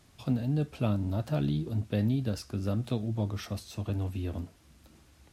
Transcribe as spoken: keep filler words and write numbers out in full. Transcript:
Am Wochenende planen Natalie und Benny, das gesamte Obergeschoss zu renovieren.